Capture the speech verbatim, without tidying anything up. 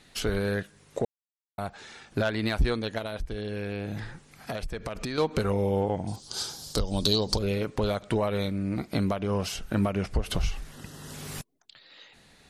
eh, cuál la alineación de cara a este a este partido, pero pero como te digo, puede puede actuar en, en varios en varios puestos.